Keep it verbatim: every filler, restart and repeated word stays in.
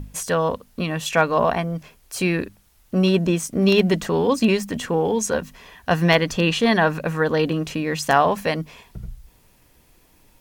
still, you know, struggle and to need these, need the tools, use the tools of, of meditation, of, of relating to yourself. And